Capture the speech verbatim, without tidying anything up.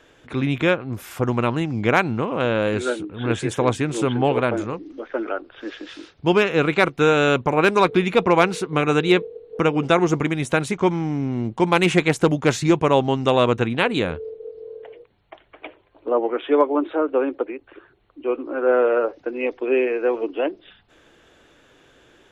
Clínica fenomenalment gran, no? Eh, és gran, unes sí, instal·lacions sí, sí, molt grans, no? Bastant grans, sí, sí, sí. Molt bé, eh, Ricard, eh, parlarem de la clínica, però abans m'agradaria preguntar-vos en primera instància com, com va néixer aquesta vocació per al món de la veterinària. La vocació va començar de ben petit. Jo era, tenia poder deu o dotze anys